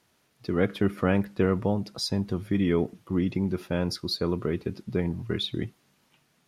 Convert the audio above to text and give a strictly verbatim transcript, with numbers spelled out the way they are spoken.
Director Frank Darabont sent a video greeting the fans who celebrated the anniversary.